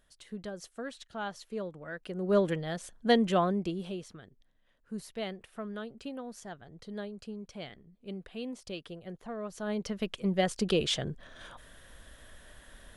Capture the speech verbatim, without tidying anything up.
who does first-class field work in the wilderness than John D. Haseman, who spent from nineteen oh seven to nineteen ten in painstaking and thorough scientific investigation